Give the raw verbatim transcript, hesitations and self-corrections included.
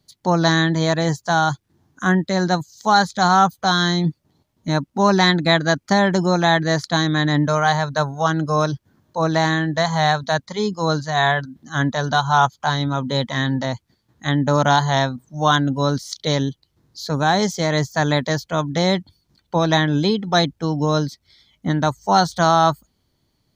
Poland. Here is the until the first half time. Yeah, Poland get the third goal at this time, and Andorra have the one goal. Poland have the three goals at until the half time update, and uh, Andorra have one goal still. So guys, here is the latest update. Poland lead by two goals in the first half.